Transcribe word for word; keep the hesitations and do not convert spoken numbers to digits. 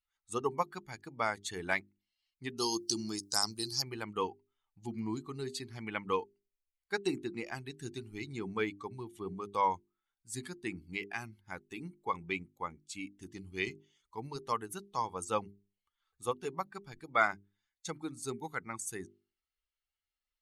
gió Đông Bắc cấp hai, cấp ba, trời lạnh, nhiệt độ từ mười tám đến hai mươi lăm độ, vùng núi có nơi trên hai mươi lăm độ. Các tỉnh từ Nghệ An đến Thừa Thiên Huế nhiều mây, có mưa vừa mưa to. Riêng các tỉnh Nghệ An, Hà Tĩnh, Quảng Bình, Quảng Trị, Thừa Thiên Huế có mưa to đến rất to và dông. Gió Tây Bắc cấp hai, cấp ba, trong cơn dông có khả năng xảy